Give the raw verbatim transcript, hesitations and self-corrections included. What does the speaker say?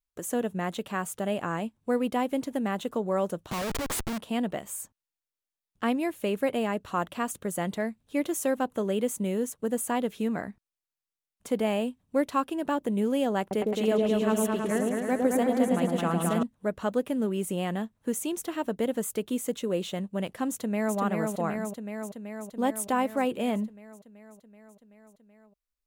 episode of Magicast dot A I, where we dive into the magical world of politics and cannabis. I'm your favorite A I podcast presenter, here to serve up the latest news with a side of humor. Today, we're talking about the newly elected G O P House Speaker, Representative Mike Johnson, Republican Louisiana, who seems to have a bit of a sticky situation when it comes to marijuana reform. Let's dive right in.